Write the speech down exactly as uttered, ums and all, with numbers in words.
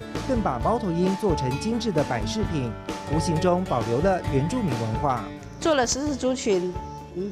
更把猫头鹰做成精致的摆饰品，无形中保留了原住民文化。做了十四族群，